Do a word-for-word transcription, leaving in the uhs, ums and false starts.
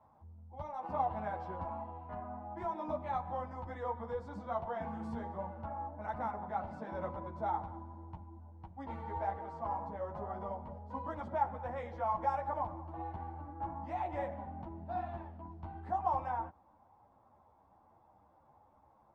While I'm talking at you, be on the lookout for a new video for this. This is our brand new single, and I kind of forgot to say that up at the top. We need to get back into song territory, though. So bring us back with the haze, y'all. Got it? Come on. Yeah, yeah. Hey. Come on now.